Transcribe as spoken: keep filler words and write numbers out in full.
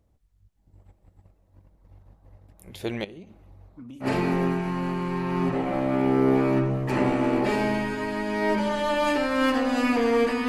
الفيلم ايه؟ بيكا.